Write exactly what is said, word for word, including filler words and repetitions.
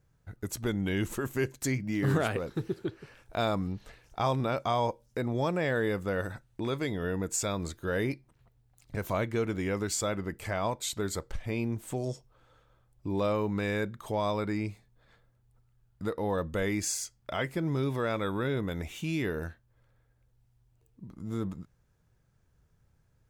It's been new for fifteen years, right. but um, I'll know, I'll in one area of their living room, it sounds great. If I go to the other side of the couch, there's a painful low mid quality or a bass. I can move around a room and hear the